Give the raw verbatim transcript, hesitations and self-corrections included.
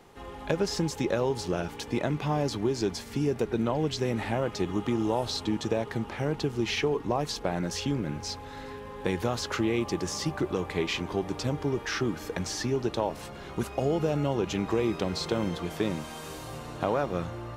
Ever since the elves left, the Empire's wizards feared that the knowledge they inherited would be lost due to their comparatively short lifespan as humans. They thus created a secret location called the Temple of Truth and sealed it off, with all their knowledge engraved on stones within. However,